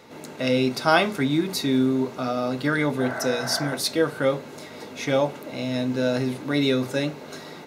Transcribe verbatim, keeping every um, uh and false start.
a time for you to uh, Gary over at uh, Smart Scarecrow show and uh, his radio thing.